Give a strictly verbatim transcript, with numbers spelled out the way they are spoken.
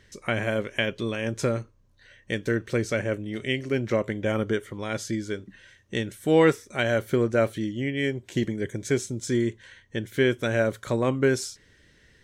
I have Atlanta. In third place, I have New England, dropping down a bit from last season. In fourth, I have Philadelphia Union, keeping their consistency. In fifth, I have Columbus.